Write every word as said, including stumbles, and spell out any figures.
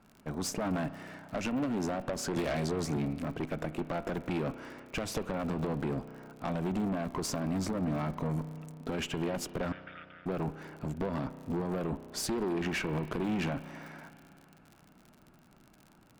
ustlané a že mnohí zápasili aj so zlým, napríklad taký Páter Pio, častokrát ho dobil, ale vidíme, ako sa nezlomil, ako to ešte viac pre dôveru v Boha, dôveru v silu Ježišovho kríža.